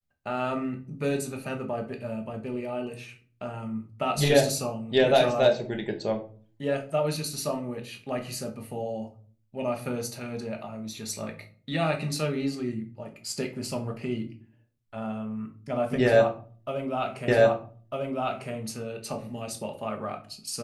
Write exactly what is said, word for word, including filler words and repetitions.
Um, Birds of a Feather by Bi- uh, by Billie Eilish. Um, that's just a Yeah, song yeah, which that is I that's a really good song. yeah, that was just a song which, like you said before, when I first heard it, I was just like, yeah, I can so easily like stick this on repeat. Um, and I think that Yeah, I think that came that yeah. I think that came to top of my Spotify Wrapped. So